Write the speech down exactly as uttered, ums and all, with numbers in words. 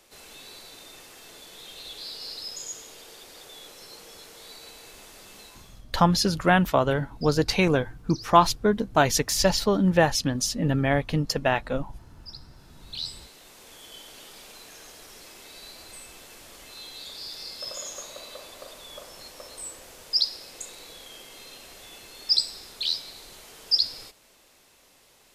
Thomas's grandfather was a tailor who prospered by successful investments in American tobacco.